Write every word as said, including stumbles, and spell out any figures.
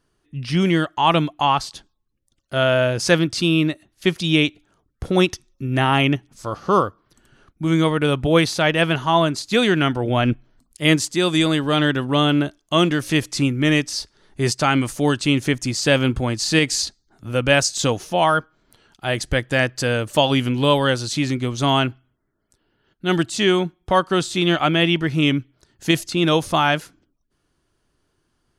Junior Autumn Ost, uh, seventeen fifty-eight point nine for her. Moving over to the boys' side, Evan Holland, still your number one, and still the only runner to run under fifteen minutes. His time of fourteen fifty-seven point six, the best so far. I expect that to fall even lower as the season goes on. Number two, Parkrose senior Ahmed Ibrahim, fifteen oh five.